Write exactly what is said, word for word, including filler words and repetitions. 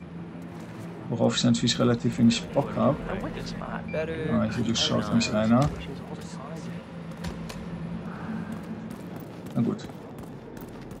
Worauf ich natürlich relativ wenig Bock habe. Ah, hier durchschaut mich einer. Na gut.